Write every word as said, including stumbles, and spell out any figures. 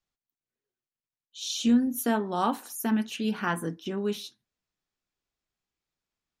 Shuntzalov Cemetery has a Jewish